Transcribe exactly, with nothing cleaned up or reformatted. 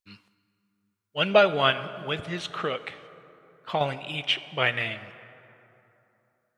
one by one with his crook, calling each by name.